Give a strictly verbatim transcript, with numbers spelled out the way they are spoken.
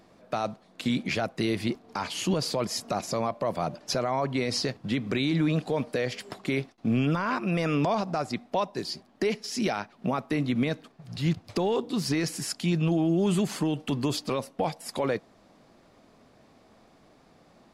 que já teve a sua solicitação aprovada. Será uma audiência de brilho e inconteste, porque, na menor das hipóteses, ter-se-á um atendimento de todos esses que no usufruto dos transportes coletivos